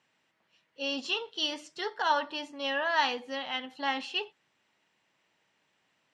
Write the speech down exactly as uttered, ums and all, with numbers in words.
Agent Case took out his neuralizer and flashed it